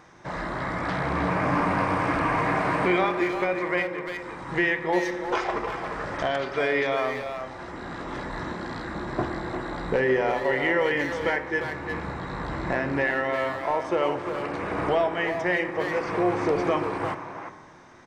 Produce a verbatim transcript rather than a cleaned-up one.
We love these Pennsylvania vehicles as they um, they uh, are yearly inspected, and they're uh, also well maintained from this school system.